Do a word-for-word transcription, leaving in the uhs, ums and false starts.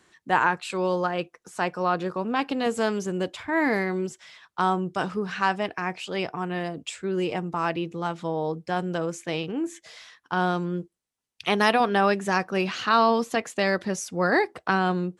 the actual like psychological mechanisms and the terms, um, but who haven't actually on a truly embodied level done those things. Um, and I don't know exactly how sex therapists work, um,